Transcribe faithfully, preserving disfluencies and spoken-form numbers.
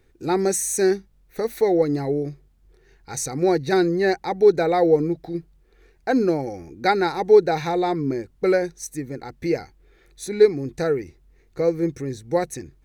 lãmesẽfefewɔnyawo. Asamoah Gyan nye abodala wɔnuku. Enɔ Ghana abodaha la me kple Stephen Appiah, Sule Muntari, Kelvin Prince Boateng